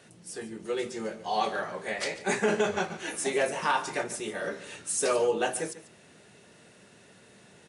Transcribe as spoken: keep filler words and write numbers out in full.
So you really do it auger, okay? So you guys have to come see her. So let's get